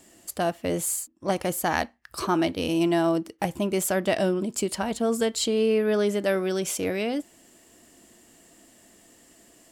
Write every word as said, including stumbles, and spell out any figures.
stuff is, like I said, comedy, you know. I think these are the only two titles that she released that are really serious.